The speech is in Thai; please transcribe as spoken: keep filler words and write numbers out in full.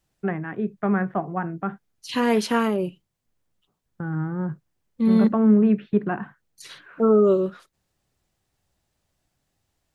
ไหนนะอีกประมาณสองวันปะใช่ใช่อ่าอืมันก็ต้องมรีบคิดละเออ